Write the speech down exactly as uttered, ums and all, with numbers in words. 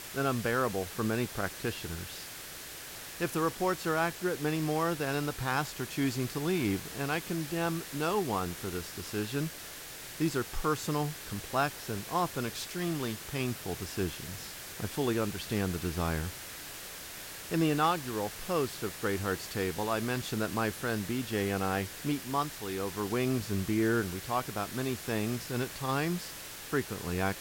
and unbearable for many practitioners. If the reports are accurate, many more than in the past are choosing to leave, and I condemn no one for this decision. These are personal, complex, and often extremely painful decisions. I fully understand the desire. In the inaugural post of Greatheart's Table, I mentioned that my friend B J and I meet monthly over wings and beer, and we talk about many things, and at times, frequently